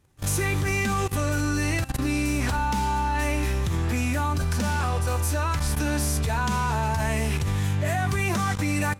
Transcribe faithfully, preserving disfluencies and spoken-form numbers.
Take me over, lift me high, beyond the clouds I'll touch the sky. Every heartbeat I